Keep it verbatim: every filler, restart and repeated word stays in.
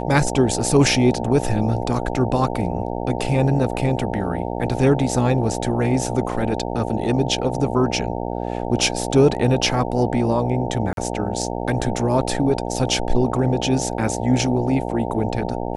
Masters associated with him Doctor Bocking, a canon of Canterbury, and their design was to raise the credit of an image of the Virgin, which stood in a chapel belonging to Masters, and to draw to it such pilgrimages as usually frequented